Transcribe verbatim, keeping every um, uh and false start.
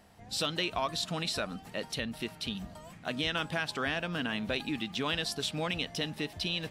Sunday, August twenty-seventh at ten fifteen. Again, I'm Pastor Adam, and I invite you to join us this morning at ten fifteen